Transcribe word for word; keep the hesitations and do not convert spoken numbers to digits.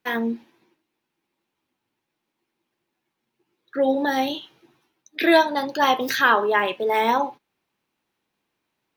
ยังรู้ไหมเรื่องนั้นกลายเป็นข่าวใหญ่ไปแล้ว